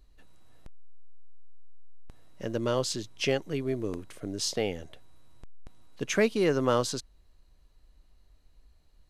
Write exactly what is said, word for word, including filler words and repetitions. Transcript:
and the mouse is gently removed from the stand. The trachea of the mouse is